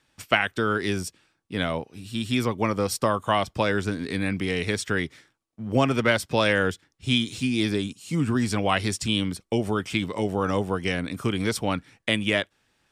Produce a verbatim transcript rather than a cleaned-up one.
factor is, you know, he he's like one of those star-crossed players in, in N B A history. One of the best players. He he is a huge reason why his teams overachieve over and over again, including this one. And yet